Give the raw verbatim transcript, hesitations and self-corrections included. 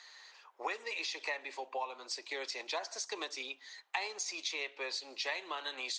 When the issue came before Parliament's Security and Justice Committee, A N C chairperson Jane Mann and his